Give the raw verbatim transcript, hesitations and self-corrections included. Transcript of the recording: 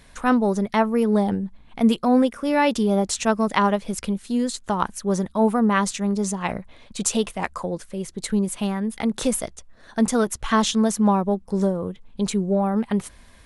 trembled in every limb, and the only clear idea that struggled out of his confused thoughts was an overmastering desire to take that cold face between his hands and kiss it until its passionless marble glowed into warm and